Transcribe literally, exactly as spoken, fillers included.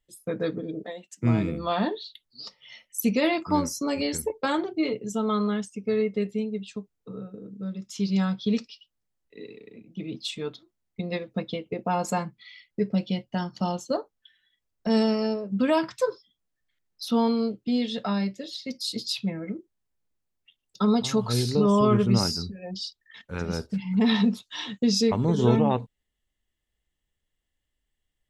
hissedebilme ihtimalin Hmm. var. Sigara konusuna Evet, evet. gelirsek ben de bir zamanlar sigarayı dediğin gibi çok e, böyle tiryakilik e, gibi içiyordum. Günde bir paket ve bazen bir paketten fazla. E, Bıraktım. Son bir aydır hiç içmiyorum. Ama Aa, çok hayırlı olsun, zor bir gözün aydın. süreç. Evet. Teşekkür, Ama zoru teşekkürler. at